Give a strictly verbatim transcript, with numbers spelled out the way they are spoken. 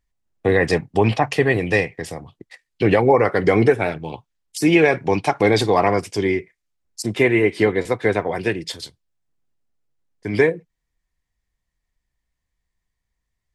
거기가 이제 몬탁 캐벤인데, 그래서 막 좀 영어로 약간 명대사야. 뭐 See you at 몬탁 뭐 이런 식으로 말하면서 둘이 짐 캐리의 기억에서 그 여자가 완전히 잊혀져. 근데